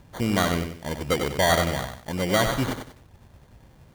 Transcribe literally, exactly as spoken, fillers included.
money, and it's about your bottom line. On the left,